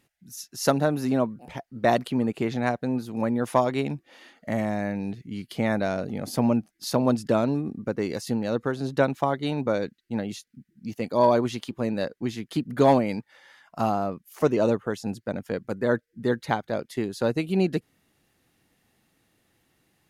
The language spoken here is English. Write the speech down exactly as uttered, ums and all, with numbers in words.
sometimes, you know, p- bad communication happens when you're fogging, and you can't, uh, you know, someone, someone's done, but they assume the other person's done fogging, but you know, you, you think, oh, I we should keep playing that. We should keep going, uh, for the other person's benefit, but they're, they're tapped out too. So I think you need to